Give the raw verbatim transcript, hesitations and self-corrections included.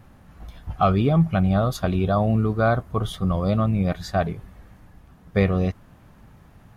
Habían planeado salir a un lugar por su noveno aniversario, pero decidieron